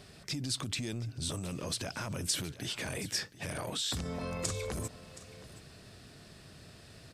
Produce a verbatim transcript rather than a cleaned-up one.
hier diskutieren, sondern aus der Arbeitswirklichkeit heraus.